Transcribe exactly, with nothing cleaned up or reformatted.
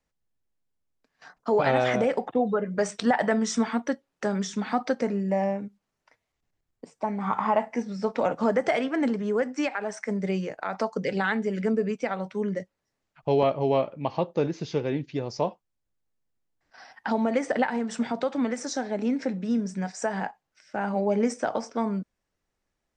هو أنا في ف حدائق أكتوبر، بس لأ ده مش محطة مش محطة ال استنى ه هاركّز بالضبط وأقول لك، هو ده تقريبًا اللي بيودّي على إسكندرية أعتقد، اللي عندي اللي جنب بيتي على طول ده. هو هو محطة لسه شغالين فيها صح؟ هُم لسه لأ هي مش محطات، هُم لسه شغالين في الbeams نفسها، فهو لسه أصلًا